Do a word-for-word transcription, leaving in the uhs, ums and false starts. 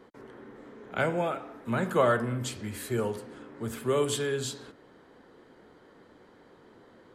I want my garden to be filled with roses,